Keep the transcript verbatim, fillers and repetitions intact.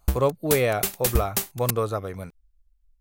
रपअवेआ अब्ला बन्द जाबायमोन।